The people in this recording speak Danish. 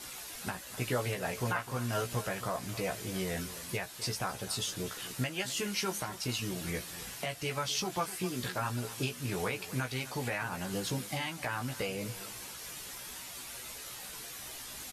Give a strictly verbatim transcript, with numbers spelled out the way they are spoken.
Nej, det gjorde vi heller ikke. Hun Nej. var kun med på balkongen der i, øh, ja, til start og til slut. Men jeg synes jo faktisk, Julie, at det var super fint rammet ind jo, ikke? Når det kunne være anderledes. Hun er en gammel dame.